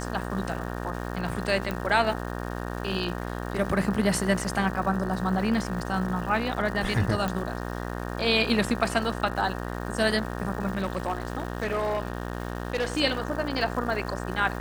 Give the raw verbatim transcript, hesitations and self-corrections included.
la fruta a lo mejor, en la fruta de temporada. Y pero por ejemplo ya se, ya se están acabando las mandarinas y me está dando una rabia, ahora ya vienen todas duras. Eh, y lo estoy pasando fatal. Entonces ahora ya empiezo a comerme los botones, ¿no? Pero, pero sí, a lo mejor también en la forma de cocinar.